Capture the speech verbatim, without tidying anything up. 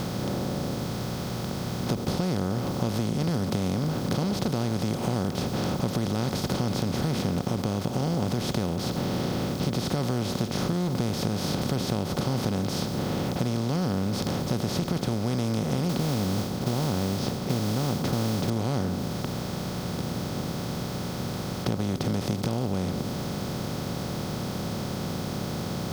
The player of the inner game comes to value the art of relaxed concentration above all other skills. He discovers the true basis for self-confidence, and he learns that the secret to winning any game lies in not trying too hard. W. Timothy Galway.